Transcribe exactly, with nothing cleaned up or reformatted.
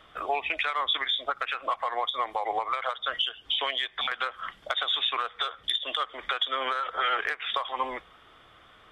Onun üçün ki, hər hansı bir istintaq hərəkətinin aparılması ilə bağlı ola bilər. Hərçənd ki, son yeddi ayda əsaslı surətdə istintaq müddətinin və ev tutaqlığının